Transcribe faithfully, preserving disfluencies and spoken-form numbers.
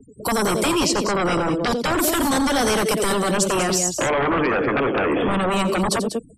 como de tenis o como de golf. Doctor Fernando Ladero, ¿qué tal? Buenos días. Hola, buenos días. ¿Qué tal estáis? Bueno, bien, con mucho,